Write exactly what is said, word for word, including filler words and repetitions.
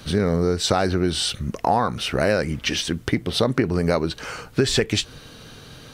you know, the size of his arms, right? Like he just people. Some people think I was the sickest